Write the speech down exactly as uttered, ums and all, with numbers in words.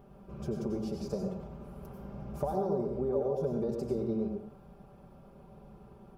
to, to which extent. Finally, we are also investigating